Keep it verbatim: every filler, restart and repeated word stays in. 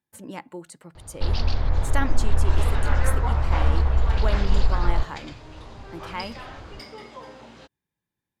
hasn't yet bought a property, stamp duty is the tax that you pay when you buy a home, okay?